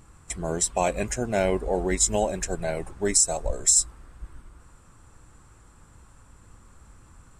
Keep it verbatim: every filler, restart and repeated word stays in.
Customers by internode or regional internode resellers.